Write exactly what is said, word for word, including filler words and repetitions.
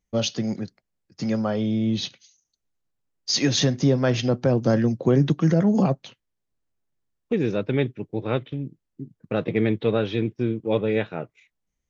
Eu acho que tinha, eu tinha mais. Eu sentia mais na pele dar-lhe um coelho do que lhe dar um rato. Pois exatamente, porque o rato, praticamente toda a gente odeia ratos.